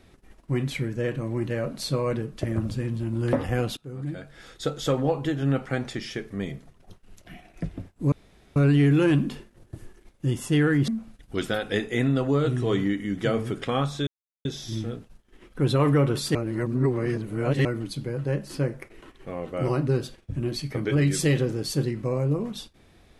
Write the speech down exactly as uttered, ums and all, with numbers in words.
went through that. I went outside at Townsend and learned house building. Okay. So, so what did an apprenticeship mean? Well, well you learnt the theory. Was that in the work, yeah. or you, you go yeah. for classes? Because yeah. I've got a set. I'm aware of it's about that thick, oh, about like this, and it's a complete a set of the city bylaws.